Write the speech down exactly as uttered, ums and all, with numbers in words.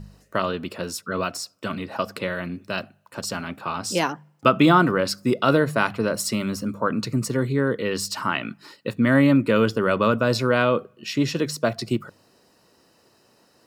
probably because robots don't need healthcare and that cuts down on costs. Yeah. But beyond risk, the other factor that seems important to consider here is time. If Miriam goes the robo-advisor route, she should expect to keep her